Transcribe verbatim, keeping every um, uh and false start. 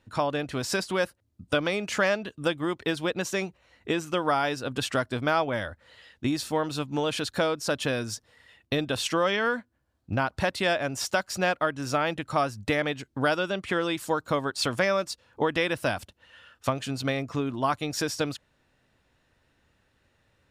called in to assist with. The main trend the group is witnessing is the rise of destructive malware. These forms of malicious code, such as Indestroyer, NotPetya, and Stuxnet, are designed to cause damage rather than purely for covert surveillance or data theft. Functions may include locking systems,